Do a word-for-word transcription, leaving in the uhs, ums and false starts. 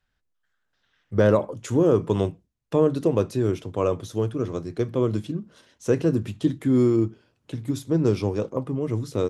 Bah alors, tu vois, euh, pendant pas mal de temps, bah tu sais, euh, je t'en parlais un peu souvent et tout, là, je regardais quand même pas mal de films. C'est vrai que là, depuis quelques, quelques semaines, j'en regarde un peu moins, j'avoue, ça,